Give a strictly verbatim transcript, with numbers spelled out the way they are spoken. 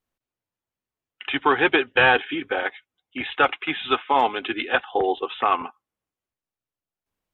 To prohibit bad feedback, he stuffed pieces of foam into the F-holes of some.